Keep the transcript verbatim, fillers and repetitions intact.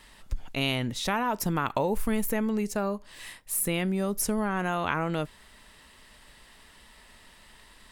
And shout out to my old friend Samuelito, Samuel Toronto. I don't know if